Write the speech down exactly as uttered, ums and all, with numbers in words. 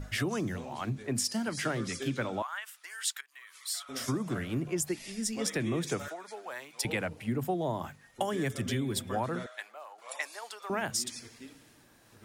enjoying your lawn instead of trying to keep it alive, there's good news. TruGreen is the easiest and most affordable way to get a beautiful lawn. All you have to do is water and mow, and they'll do the rest.